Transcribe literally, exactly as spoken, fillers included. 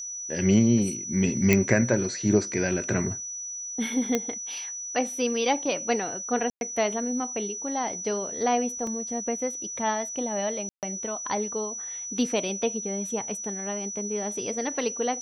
A mí me, me encantan los giros que da la trama. Pues sí, mira que, bueno, con respecto a esa misma película, yo la he visto muchas veces y cada vez que la veo le encuentro algo diferente que yo decía, esto no lo había entendido así. Es una película